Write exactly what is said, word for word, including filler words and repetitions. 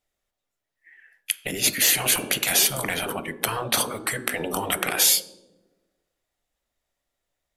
Les discussions sur Picasso ou les œuvres du peintre occupent une grande place.